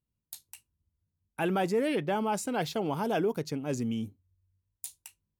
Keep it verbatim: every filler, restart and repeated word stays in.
Almajirai da dama suna shan wahala lokacin azumi.